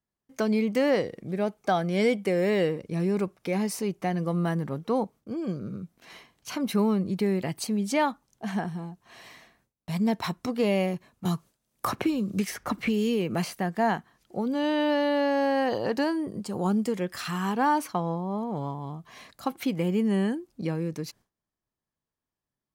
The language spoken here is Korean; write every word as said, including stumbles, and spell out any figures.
했던 일들, 미뤘던 일들 여유롭게 할 수 있다는 것만으로도 음, 참 좋은 일요일 아침이죠? 맨날 바쁘게 막 커피, 믹스커피 마시다가 오늘은 이제 원두를 갈아서 커피 내리는 여유도